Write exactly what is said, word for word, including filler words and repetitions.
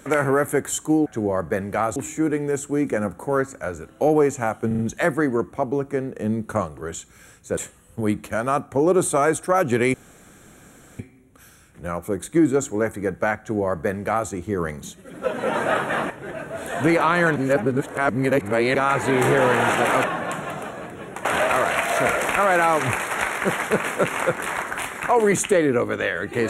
The horrific school to our Benghazi shooting this week, and of course, as it always happens, every Republican in Congress says we cannot politicize tragedy. Now, if you'll excuse us, we'll have to get back to our Benghazi hearings. The iron Benghazi hearings. All right, all right, I'll, I'll restate it over there in case.